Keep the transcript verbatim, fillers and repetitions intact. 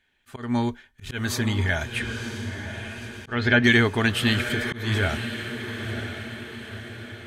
formou řemeslných hráčů. Prozradili ho konečně již předchozí řád.